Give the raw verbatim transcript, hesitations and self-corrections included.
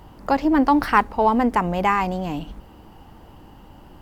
ก็ที่มันต้องคัดเพราะว่ามันจำไม่ได้นี่ไง